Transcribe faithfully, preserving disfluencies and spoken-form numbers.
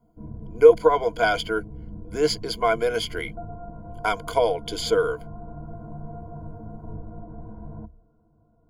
No problem, Pastor. This is my ministry. I'm called to serve.